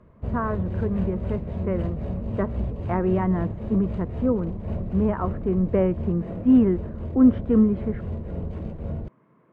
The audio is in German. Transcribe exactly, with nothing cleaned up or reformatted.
können wir feststellen, dass sich Arianas Imitation mehr auf den Belting-Stil unstimmliche